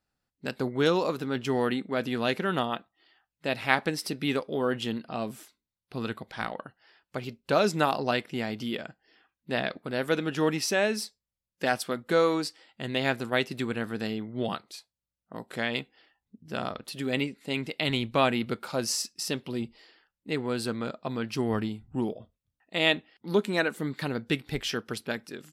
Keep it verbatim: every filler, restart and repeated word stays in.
that the will of the majority, whether you like it or not, that happens to be the origin of political power. But he does not like the idea that whatever the majority says, that's what goes, and they have the right to do whatever they want. Okay? The, to do anything to anybody because simply it was a, ma- a majority rule. And looking at it from kind of a big picture perspective,